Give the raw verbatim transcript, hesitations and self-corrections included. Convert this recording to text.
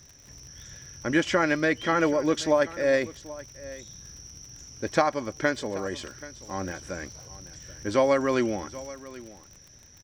I'm just trying to make kind of what looks like a the top of a pencil eraser on that thing is all I really want.